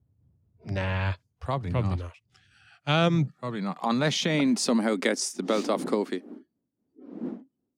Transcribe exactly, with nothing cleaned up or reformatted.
Nah, probably, probably not. not. Um, probably not, unless Shane somehow gets the belt off Kofi.